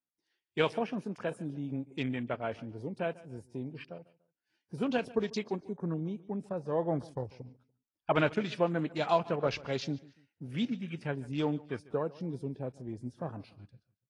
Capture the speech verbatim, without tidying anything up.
Ihre Forschungsinteressen liegen in den Bereichen Gesundheitssystemgestaltung, Gesundheitspolitik und Ökonomie und Versorgungsforschung. Aber natürlich wollen wir mit ihr auch darüber sprechen, wie die Digitalisierung des deutschen Gesundheitswesens voranschreitet.